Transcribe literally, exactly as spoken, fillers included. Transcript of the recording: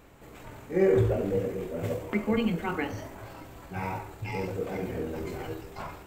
Recording in progress. Nah,